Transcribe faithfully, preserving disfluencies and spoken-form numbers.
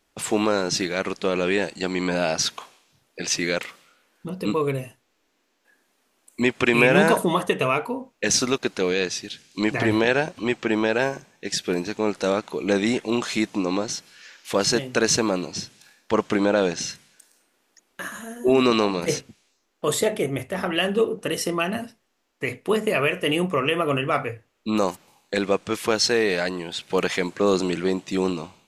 fuma cigarro toda la vida y a mí me da asco el cigarro. No te M- puedo creer. Mi ¿Y nunca primera, fumaste tabaco? eso es lo que te voy a decir. Mi Dale. primera, mi primera experiencia con el tabaco, le di un hit nomás. Fue hace Sí. tres semanas, por primera vez. Uno nomás. Eh, o sea que me estás hablando tres semanas después de haber tenido un problema con el vape. No, el vape fue hace años, por ejemplo dos mil veintiuno.